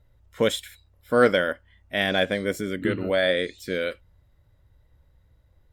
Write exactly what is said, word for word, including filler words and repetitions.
pushed further. And I think this is a good mm-hmm. way to